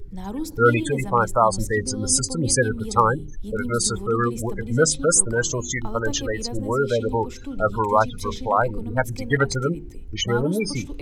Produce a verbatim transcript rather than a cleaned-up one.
Already twenty-five thousand babes in the system, he said at the time that if Miss Miss the National Student Financial Aid Scheme were available uh, for a right of reply, we'd be happy to give it to them.